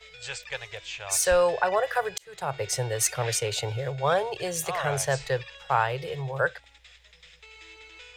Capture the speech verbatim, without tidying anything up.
just gonna get shot. So I want to cover two topics in this conversation here. One is the All concept right. of pride in work.